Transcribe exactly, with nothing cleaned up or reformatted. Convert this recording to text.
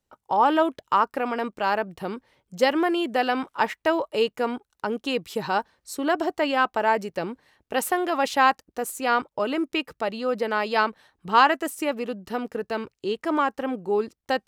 all out आक्रमणं प्रारब्धम्, Germany दलं अष्टौ एकं अङ्केभ्यः सुलभतया पराजितम्, प्रसङ्गवशात् तस्यां ओलिम्पिक् परियोजनायां भारतस्य विरुद्धं कृतम् एकमात्रं गोल् तत्